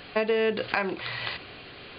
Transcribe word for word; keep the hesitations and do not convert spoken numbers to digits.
I did. I'm